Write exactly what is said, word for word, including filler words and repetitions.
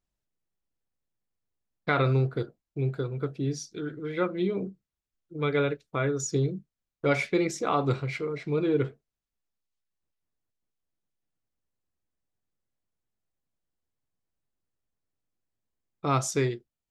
Cara, nunca, nunca, nunca fiz. Eu, eu já vi um- uma galera que faz assim. Eu acho diferenciado, acho, acho maneiro. Ah, sei.